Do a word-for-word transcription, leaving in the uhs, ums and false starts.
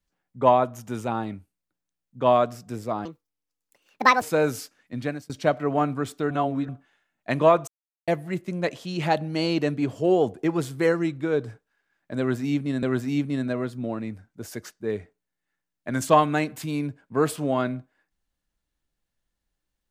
God's design. God's design. The Bible says in Genesis chapter one, verse thirty-nine, and God saw everything that he had made, and behold, it was very good. And there was evening, and there was evening, and there was morning, the sixth day. And in Psalm nineteen, verse one,